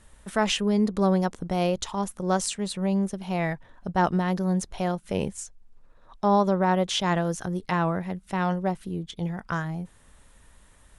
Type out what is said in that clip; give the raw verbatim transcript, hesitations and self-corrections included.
The fresh wind blowing up the bay tossed the lustrous rings of hair about Magdalen's pale face. All the routed shadows of the hour had found refuge in her eyes.